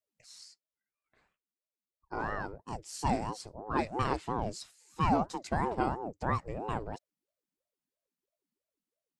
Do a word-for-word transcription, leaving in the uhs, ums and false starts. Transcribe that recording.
Um, it says White Mafia is failed to turn on threatened members.